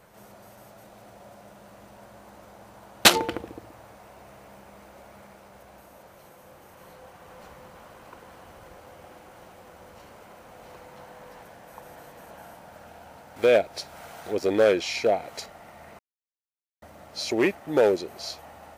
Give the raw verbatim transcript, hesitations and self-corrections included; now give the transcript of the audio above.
That was a nice shot. Sweet Moses.